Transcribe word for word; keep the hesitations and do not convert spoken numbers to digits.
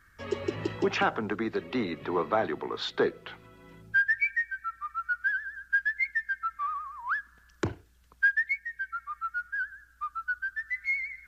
which happened to be the deed to a valuable estate.